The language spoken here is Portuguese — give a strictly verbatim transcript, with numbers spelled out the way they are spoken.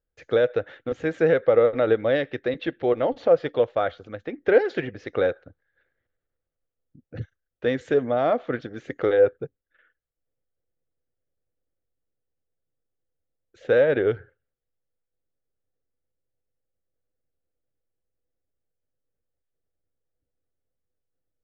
Bicicleta. Não sei se você reparou na Alemanha que tem, tipo, não só ciclofaixas, mas tem trânsito de bicicleta. Tem semáforo de bicicleta. Sério?